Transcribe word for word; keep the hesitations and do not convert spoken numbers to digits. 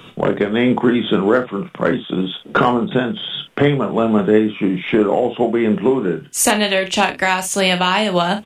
like an increase in reference prices, common sense payment limitations should also be included. Senator Chuck Grassley of Iowa